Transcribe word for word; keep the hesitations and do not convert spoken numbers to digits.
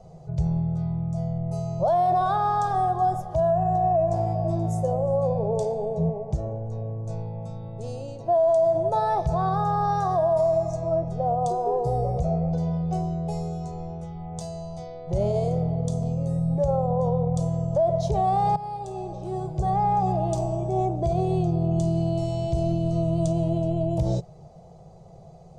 When I was hurting so, even my highs were low, then you'd know the change you've made in me.